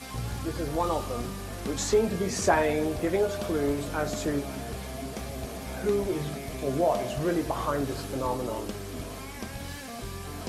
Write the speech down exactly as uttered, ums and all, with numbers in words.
This is one of them, which seem to be saying, giving us clues as to who is or what is really behind this phenomenon.